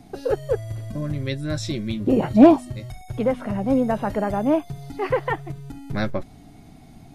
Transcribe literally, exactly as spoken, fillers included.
非常に珍しいミニですね。いいよね。好きですからね、みんな桜がね。まあやっぱ